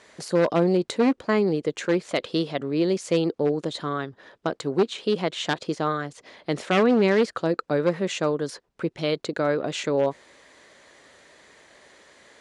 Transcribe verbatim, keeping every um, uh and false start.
saw only too plainly the truth that he had really seen all the time, but to which he had shut his eyes, and throwing Mary's cloak over her shoulders, prepared to go ashore.